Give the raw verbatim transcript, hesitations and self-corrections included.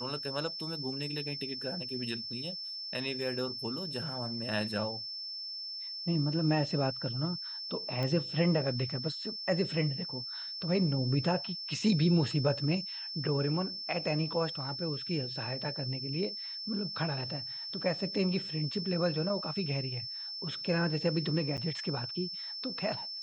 मतलब मतलब तुम्हें घूमने के लिए कहीं टिकट कराने की भी जरूरत नहीं है। एनी वेयर डोर खोलो, जहां मन में आ जाओ। नहीं मतलब मैं ऐसे बात करूँ ना, तो एज ए फ्रेंड अगर देखा, बस एज ए फ्रेंड देखो, तो भाई नोबिता की किसी भी मुसीबत में डोरेमोन एट एनी कॉस्ट वहां पे उसकी सहायता करने के लिए मतलब खड़ा रहता है। तो कह सकते हैं इनकी फ्रेंडशिप लेवल जो है ना वो काफी गहरी है। उसके अलावा जैसे अभी तुमने गैजेट्स की बात की, तो खैर